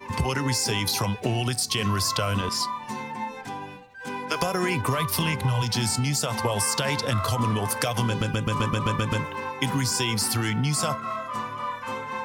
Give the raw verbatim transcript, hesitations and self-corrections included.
support it receives from all its generous donors. The Buttery gratefully acknowledges New South Wales State and Commonwealth Government it receives through New South